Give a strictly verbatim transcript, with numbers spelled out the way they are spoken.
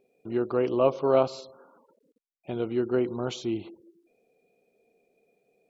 of your great love for us and of your great mercy